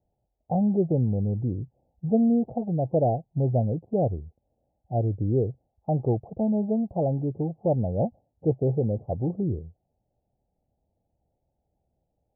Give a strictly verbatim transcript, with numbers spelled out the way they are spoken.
आं गोजोन मोनो दि जोंनि खाजोनाफोरा मोजाङै थियारि, आरो बेयो आंखौ फोथायनायजों फालांगिखौ फुवारनायाव गोसो होनो खाबु होयो।